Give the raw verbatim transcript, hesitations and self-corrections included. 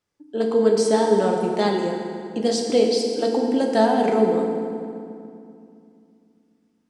La començà al nord d'Itàlia i després la completà a Roma.